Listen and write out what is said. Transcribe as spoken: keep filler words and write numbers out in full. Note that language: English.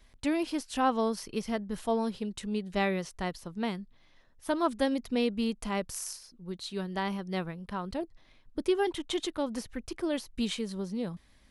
During his travels, it had befallen him to meet various types of men. Some of them it may be types which you and I have never encountered, but even to Chichikov this particular species was new.